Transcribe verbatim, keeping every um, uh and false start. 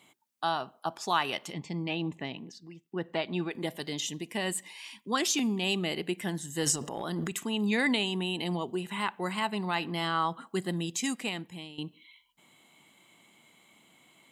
uh, apply it and to name things with, with that new written definition, because once you name it, it becomes visible. And between your naming and what we've ha- we're having right now with the Me Too campaign,